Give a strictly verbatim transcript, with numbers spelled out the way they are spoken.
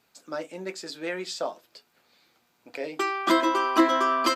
My index is very soft. Okay?